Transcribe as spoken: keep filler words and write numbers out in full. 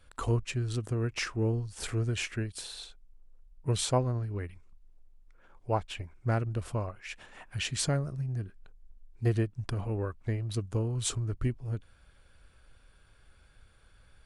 Coaches of the rich rolled through the streets, were sullenly waiting, watching Madame Defarge as she silently knitted, knitted into her work names of those whom the people had